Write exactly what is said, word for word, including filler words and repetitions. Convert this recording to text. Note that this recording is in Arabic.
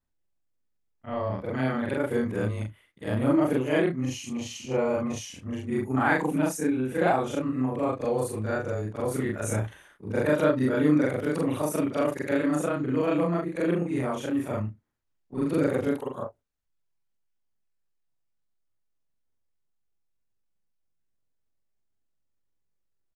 آه تمام، أنا كده فهمت يعني يعني هُم في الغالب مش مش مش مش بيبقوا معاكم في نفس الفئة علشان موضوع التواصل ده، ت التواصل يبقى سهل، والدكاترة بيبقى ليهم دكاترتهم الخاصة اللي بتعرف تتكلم مثلًا باللغة اللي هُم بيتكلموا بيها عشان يفهموا، وأنتم دكاترتكم الخ